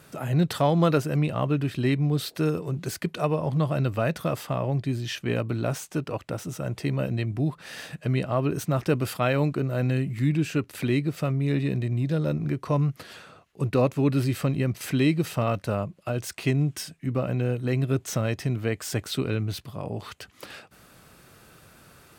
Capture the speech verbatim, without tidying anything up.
eine Trauma, das Emmy Abel durchleben musste. Und es gibt aber auch noch eine weitere Erfahrung, die sie schwer belastet. Auch das ist ein Thema in dem Buch. Emmy Abel ist nach der Befreiung in eine jüdische Pflegefamilie in den Niederlanden gekommen. Und dort wurde sie von ihrem Pflegevater als Kind über eine längere Zeit hinweg sexuell missbraucht.